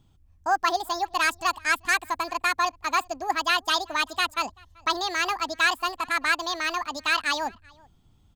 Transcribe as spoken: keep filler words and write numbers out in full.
ओ पहिल संयुक्त राष्ट्रक आस्थाक स्वतंत्रता पर्व अगस्त दू हजार चारिक वाचिका छल, पहिने मानव अधिकार संघ तथा बाद में मानव अधिकार आयोग।